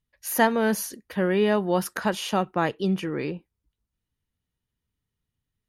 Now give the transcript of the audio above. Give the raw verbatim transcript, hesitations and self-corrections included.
Samuel's career was cut short by injury.